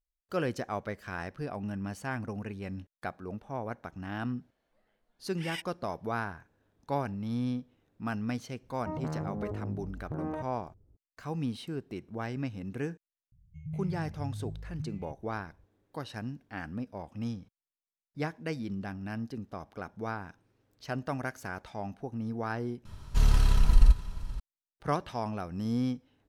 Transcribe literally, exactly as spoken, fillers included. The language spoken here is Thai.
ก็เลยจะเอาไปขายเพื่อเอาเงินมาสร้างโรงเรียนกับหลวงพ่อวัดปากน้ำซึ่งยักษ์ก็ตอบว่าก้อนนี้มันไม่ใช่ก้อนที่จะเอาไปทำบุญกับหลวงพ่อเขามีชื่อติดไว้ไม่เห็นหรือคุณยายทองสุขท่านจึงบอกว่าก็ฉันอ่านไม่ออกนี่ยักษ์ได้ยินดังนั้นจึงตอบกลับว่าฉันต้องรักษาทองพวกนี้ไว้เพราะทองเหล่านี้